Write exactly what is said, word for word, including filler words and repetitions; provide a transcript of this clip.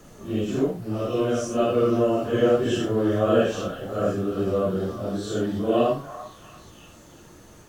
pięciu. Natomiast na pewno ja w pierwszej połowie Maleczna okazję do tego, aby, aby strzelić gola.